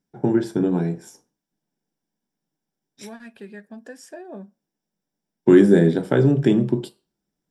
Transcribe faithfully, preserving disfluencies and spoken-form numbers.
Tá conversando mais. Uai, o que que aconteceu? Pois é, já faz um tempo que